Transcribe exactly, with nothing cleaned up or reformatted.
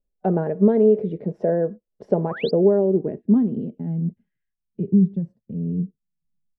amount of money because you can serve so much of the world with money. And it was just a